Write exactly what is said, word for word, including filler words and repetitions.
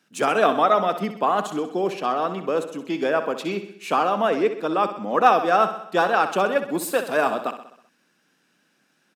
જ્યારે અમારામાંથી પાંચ લોકો શાળાની બસ ચૂકી ગયા પછી શાળામાં એક કલાક મોડા આવ્યા ત્યારે આચાર્ય ગુસ્સે થયા હતા.